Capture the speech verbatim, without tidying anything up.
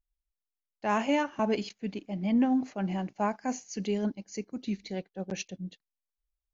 Daher habe ich für die Ernennung von Herrn Farkas zu deren Exekutivdirektor gestimmt.